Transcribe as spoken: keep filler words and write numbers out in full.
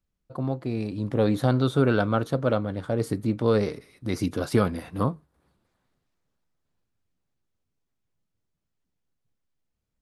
como que improvisando sobre la marcha para manejar ese tipo de, de situaciones, ¿no?